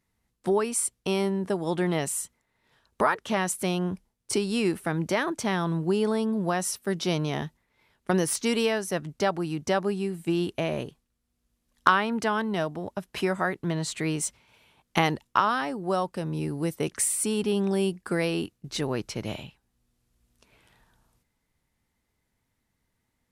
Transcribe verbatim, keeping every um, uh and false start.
Voice in the Wilderness, broadcasting to you from downtown Wheeling, West Virginia, from the studios of W W V A. I'm Dawn Noble of Pure Heart Ministries, and I welcome you with exceedingly great joy today.